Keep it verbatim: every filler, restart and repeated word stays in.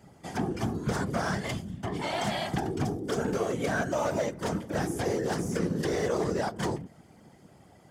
Cuando ya no me complace el acelero de a poco.